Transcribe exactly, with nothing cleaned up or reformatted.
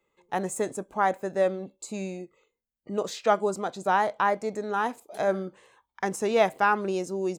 and a sense of pride for them to not struggle as much as I, I did in life. Um, and so, yeah, family has always